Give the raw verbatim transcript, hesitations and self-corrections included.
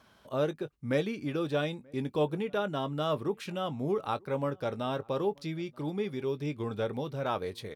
અર્ક મેલિઇડોજાઇન ઇનકોગ્નિટા નામના વૃક્ષના મૂળ આક્રમણ કરનાર પરોપજીવી કૃમિ વિરોધી ગુણધર્મો ધરાવે છે.